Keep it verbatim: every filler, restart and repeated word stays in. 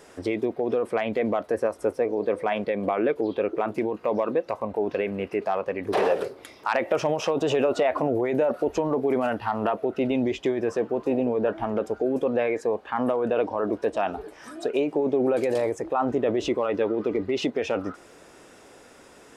যেহেতু কবুতরের flying time বাড়তেছে আস্তে আস্তে, কবুতরের ফ্লাইং টাইম বাড়লে কবুতরের ক্লান্তি বোধটাও বাড়বে, তখন কবুতর এমনিতেই তাড়াতাড়ি ঢুকে যাবে। আরেকটা সমস্যা হচ্ছে সেটা হচ্ছে এখন ওয়েদার প্রচন্ড পরিমাণে ঠান্ডা, প্রতিদিন বৃষ্টি হইতেছে, প্রতিদিন ওয়েদার ঠান্ডা, তো কবুতর দেখা গেছে ও ঠান্ডা ওয়েদারে ঘরে ঢুকতে চায় না। তো এই কবুতরগুলোকে দেখা গেছে ক্লান্তিটা বেশি করাইতে হয়, কবুতরকে বেশি প্রেশার দিতে